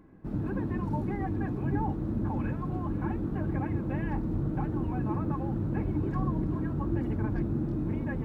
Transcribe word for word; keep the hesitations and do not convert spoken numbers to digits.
全てのご契約で無料。これはもう入っちゃうしかないですね。ラジオの前のあなたもぜひ無料のお見込みを取ってみてください。フリーダイヤル